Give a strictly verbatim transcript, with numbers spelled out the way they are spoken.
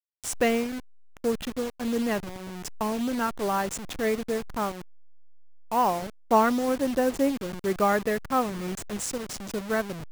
Spain, Portugal, and the Netherlands all monopolize the trade of their colonies. All, far more than does England, regard their colonies as sources of revenue.